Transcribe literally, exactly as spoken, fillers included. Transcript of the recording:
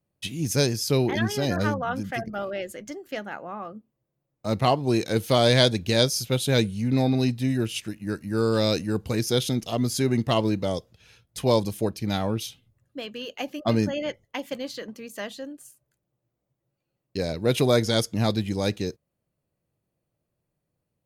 Jeez, that is so I don't insane. Even know how long I, Frenmo is. It didn't feel that long. I probably, if I had to guess, especially how you normally do your your your uh, your play sessions, I'm assuming probably about twelve to fourteen hours. Maybe. I think I we mean, played it. I finished it in three sessions. Yeah, Retrolag's asking, how did you like it?